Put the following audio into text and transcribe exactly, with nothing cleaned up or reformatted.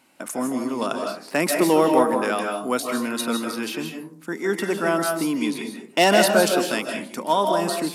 That form you utilized. Thanks to Laura Borgendale, Western Minnesota musician, for Ear to the Ground's theme music. And a special thank you to all of Lancaster